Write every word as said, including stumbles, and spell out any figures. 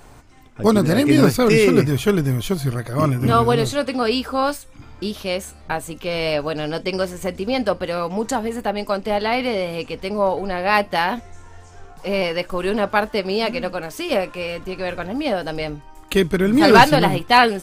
Bueno, tenés miedo, no ¿sabes? Yo le tengo, yo le tengo, yo soy recagón. Le tengo no, bueno, yo no tengo hijos, hijes, así que, bueno, no tengo ese sentimiento, pero muchas veces también conté al aire desde que tengo una gata, eh, descubrí una parte mía que no conocía, que tiene que ver con el miedo también. ¿Qué? Pero el miedo salvando las distancias,